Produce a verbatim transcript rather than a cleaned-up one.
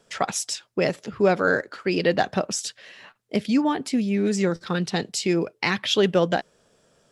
trust with whoever created that post. If you want to use your content to actually build that